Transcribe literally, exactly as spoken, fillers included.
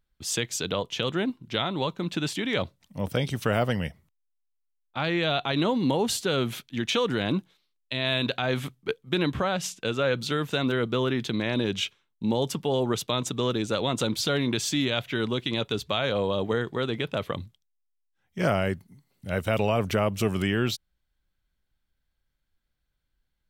six adult children. John, welcome to the studio. Well, thank you for having me. I uh, I know most of your children, and I've been impressed as I observe them, their ability to manage multiple responsibilities at once. I'm starting to see, after looking at this bio, uh, where, where they get that from. Yeah, I, I've had a lot of jobs over the years.